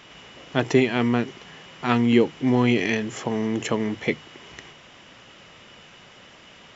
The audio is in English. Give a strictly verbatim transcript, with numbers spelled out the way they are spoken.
Atin Amat, Ang Yoke Mooi and Fong Chong Pik